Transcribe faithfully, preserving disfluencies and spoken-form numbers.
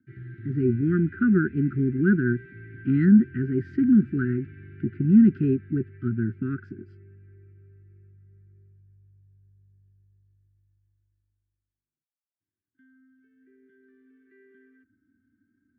as a warm cover in cold weather and as a signal flag to communicate with other foxes.